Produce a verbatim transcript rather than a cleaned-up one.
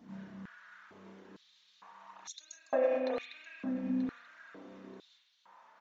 Что такое?